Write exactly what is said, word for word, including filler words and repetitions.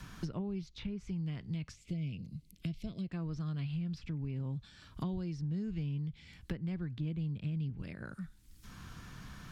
I was always chasing that next thing. I felt like I was on a hamster wheel, always moving, but never getting anywhere.